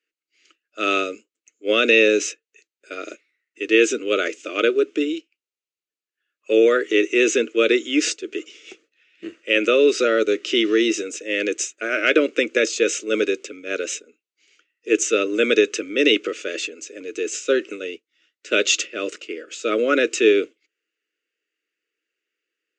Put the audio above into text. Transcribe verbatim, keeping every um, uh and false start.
Uh, one is uh, it isn't what I thought it would be, or it isn't what it used to be. Hmm. And those are the key reasons. And it's I, I don't think that's just limited to medicine. It's uh, limited to many professions, and it has certainly touched healthcare. So I wanted to